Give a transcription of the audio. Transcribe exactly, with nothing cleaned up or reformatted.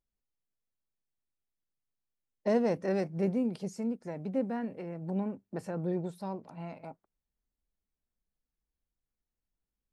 Evet, evet, dediğin gibi kesinlikle. Bir de ben e, bunun mesela duygusal e,